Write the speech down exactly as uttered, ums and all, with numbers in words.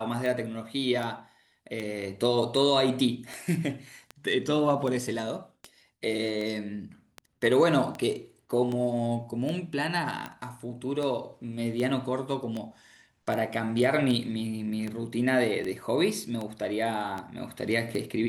más de la tecnología, eh, todo, todo I T, todo va por ese lado. Eh, pero bueno, que como, como un plan a, a futuro mediano corto, como para cambiar mi, mi- mi rutina de, de hobbies, me gustaría, me gustaría que escribir.